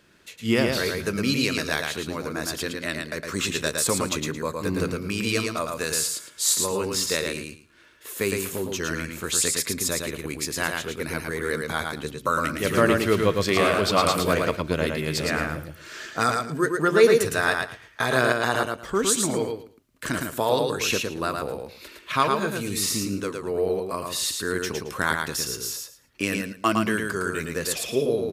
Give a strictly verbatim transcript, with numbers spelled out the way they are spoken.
Yes, right. The medium is actually more the message, and, and I appreciated that so much in your book. That the, the medium of this slow and steady, faithful journey for six consecutive weeks is actually going to have greater impact than just burning. Yeah, burning through a book was, yeah, was awesome. Like a couple good ideas. Yeah. yeah. Uh, re- related to that, at a at a personal kind of followership level, how have you seen the role of spiritual practices in undergirding this whole